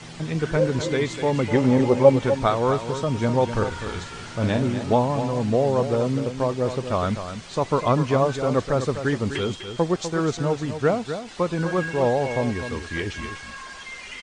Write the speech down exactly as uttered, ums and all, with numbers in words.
An independent state form a union with limited powers for some general purpose. When any one or more of them, in the progress of time, suffer unjust and oppressive grievances for which there is no redress but in a withdrawal from the association.